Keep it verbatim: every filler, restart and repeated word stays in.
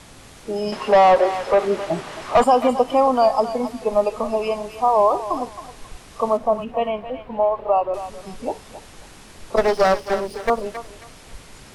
Sí, claro, es súper rico. O sea, siento que uno al principio no le coge bien el sabor, como, como están diferentes, como raro al principio, pero ya después es súper rico.